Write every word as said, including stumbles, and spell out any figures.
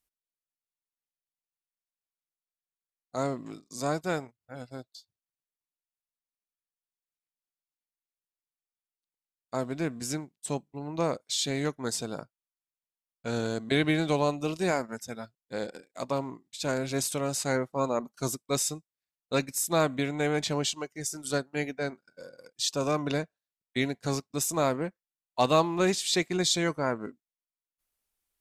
Abi zaten evet evet. Abi de bizim toplumda şey yok mesela. Ee, biri birini dolandırdı ya abi mesela. Ee, adam bir tane restoran sahibi falan abi kazıklasın. Ya da gitsin abi birinin evine çamaşır makinesini düzeltmeye giden e, işte adam bile birini kazıklasın abi. Adamda hiçbir şekilde şey yok abi.